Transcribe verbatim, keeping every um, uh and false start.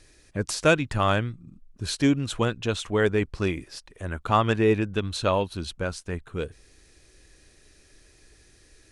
At study time, the students went just where they pleased and accommodated themselves as best they could.